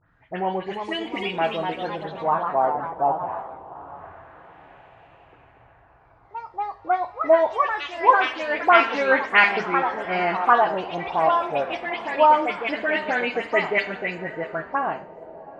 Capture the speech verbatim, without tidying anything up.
And one was assumed to be Muslim because of his black garb and skull cap. Well, well, mark, mark your attributes and how that may impact it. Well, different attorneys have said different things at different times.